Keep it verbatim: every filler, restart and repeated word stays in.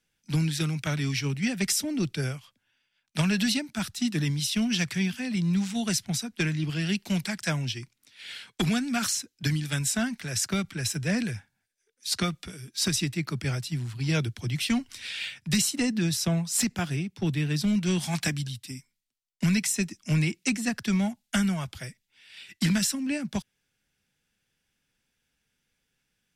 dont nous allons parler aujourd'hui avec son auteur. Dans la deuxième partie de l'émission, j'accueillerai les nouveaux responsables de la librairie Contact à Angers. Au mois de mars deux mille vingt-cinq, la SCOP, la SADEL, SCOP, Société Coopérative Ouvrière de Production, décidait de s'en séparer pour des raisons de rentabilité. On, excède, on est exactement un an après. Il m'a semblé important